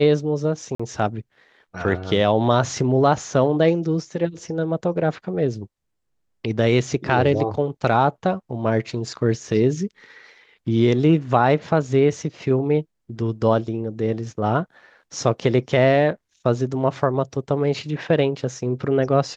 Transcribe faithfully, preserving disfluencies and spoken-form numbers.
mesmos assim, sabe? Porque Ah, é uma simulação da indústria cinematográfica mesmo. E daí esse que cara, ele legal. contrata o Martin Scorsese e ele vai fazer esse filme do dolinho deles lá, só que ele quer fazer de uma forma totalmente diferente, assim, para o negócio